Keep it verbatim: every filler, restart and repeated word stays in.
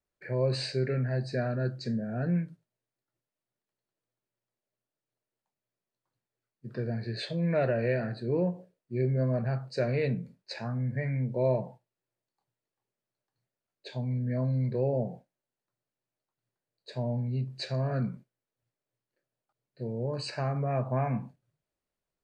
벼슬은 하지 않았지만 이때 당시 송나라의 아주 유명한 학자인 장횡거, 정명도, 정이천, 또 사마광,